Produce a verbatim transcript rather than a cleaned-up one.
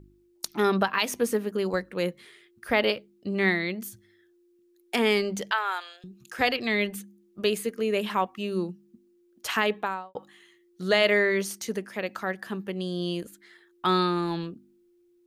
Um, but I specifically worked with credit nerds, and um, credit nerds, basically they help you type out letters to the credit card companies, um,